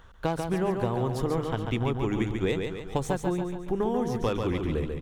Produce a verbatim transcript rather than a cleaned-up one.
কাশ্মীৰৰ গাঁও অঞ্চলৰ শান্তিময় পৰিৱেশটোৱে সঁচাকৈ পুনৰ জীপাল কৰি তোলে।